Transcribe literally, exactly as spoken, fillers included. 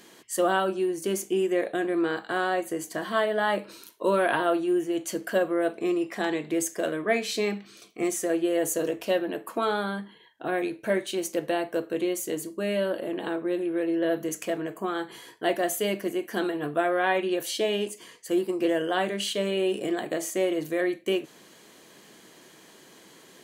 So I'll use this either under my eyes as to highlight, or I'll use it to cover up any kind of discoloration. And so, yeah, so the Kevyn Aucoin, I already purchased the backup of this as well. And I really, really love this Kevyn Aucoin. Like I said, because it comes in a variety of shades. So you can get a lighter shade. And like I said, it's very thick.